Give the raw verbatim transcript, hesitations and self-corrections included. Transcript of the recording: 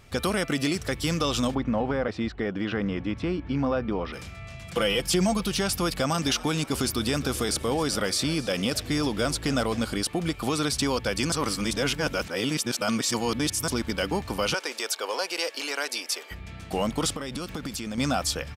который определит, каким должно быть новое российское движение детей и молодежи. В проекте могут участвовать команды школьников и студентов СПО из России, Донецкой и Луганской народных республик в возрасте от одиннадцати до года или педагог, вожатый детского лагеря или родитель. Конкурс пройдет по пяти номинациям.